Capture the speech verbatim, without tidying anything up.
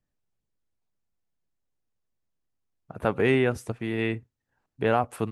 طب ايه يا اسطى، في ايه؟ بيلعب في